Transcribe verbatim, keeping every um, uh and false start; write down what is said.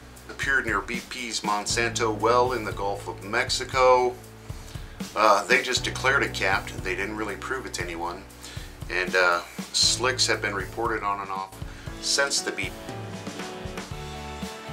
appeared near B P's Monsanto well in the Gulf of Mexico. Uh, they just declared it capped. They didn't really prove it to anyone. And uh, slicks have been reported on and off since the B P.